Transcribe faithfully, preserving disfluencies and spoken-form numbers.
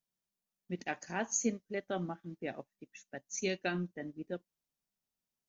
Mit Akazienblättern machen wir auf dem Spaziergang dann wieder